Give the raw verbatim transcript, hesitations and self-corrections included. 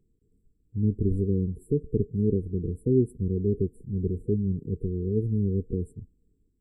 Мы призываем всех партнеров добросовестно работать над решением этого важного вопроса.